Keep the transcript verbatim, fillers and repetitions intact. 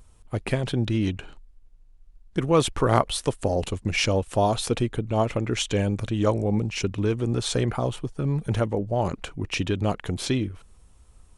I can't indeed. It was perhaps the fault of Michel Foss that he could not understand that a young woman should live in the same house with him and have a want which he did not conceive.